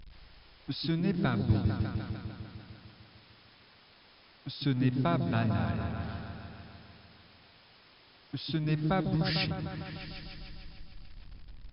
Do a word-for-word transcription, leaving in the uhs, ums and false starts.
Ce n'est pas bon. Ce n'est pas banal. Ce n'est pas bouché.